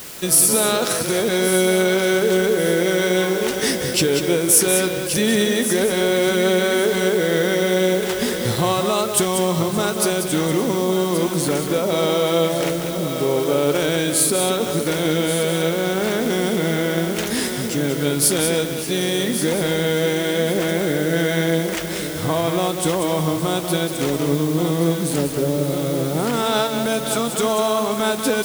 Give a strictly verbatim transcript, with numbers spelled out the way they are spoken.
سخته که بصدیقه حالا تهمت دروغ زدن باورش سخته که بصدیقه حالا تهمت دروغ زدن به تو تهمت